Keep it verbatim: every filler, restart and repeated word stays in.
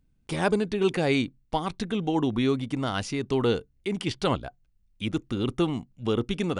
കാബിനറ്റുകൾക്കായി particle board ഉപയോഗിക്കുന്ന ആശയത്തോട് എനിക്ക് ഇഷ്ടമല്ല. ഇത് തീർത്തും വെറുപ്പിക്കുന്നതാ.